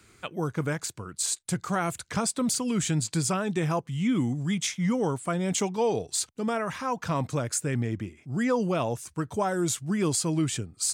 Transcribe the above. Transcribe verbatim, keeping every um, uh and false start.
network of experts to craft custom solutions designed to help you reach your financial goals, no matter how complex they may be. Real wealth requires real solutions.